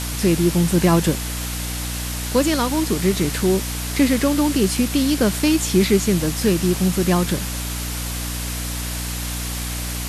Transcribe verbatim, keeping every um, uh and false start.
最低工资标准。国际劳工组织指出，这是中东地区第一个非歧视性的最低工资标准。